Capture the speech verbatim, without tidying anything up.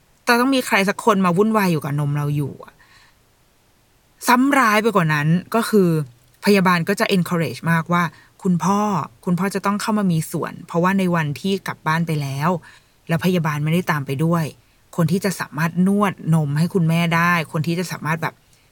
แต่ต้องมีใครสักคนมาวุ่นวายอยู่กับนมเราอยู่ซ้ำร้ายไปกว่านั้นก็คือพยาบาลก็จะ encourage มากว่าคุณพ่อคุณพ่อจะต้องเข้ามามีส่วนเพราะว่าในวันที่กลับบ้านไปแล้วแล้วพยาบาลไม่ได้ตามไปด้วยคนที่จะสามารถนวดนมให้คุณแม่ได้คนที่จะสามารถแบบ